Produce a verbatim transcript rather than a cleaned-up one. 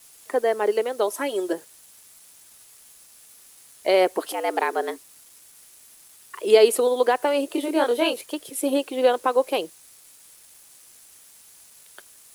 Cadê a Marília Mendonça ainda? É, porque ela é braba, né? E aí, em segundo lugar, tá o Henrique e Juliano. Gente, o que que esse Henrique e Juliano pagou quem?